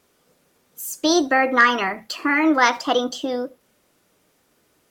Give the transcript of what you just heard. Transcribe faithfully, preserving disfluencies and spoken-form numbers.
Speedbird Niner, turn left heading to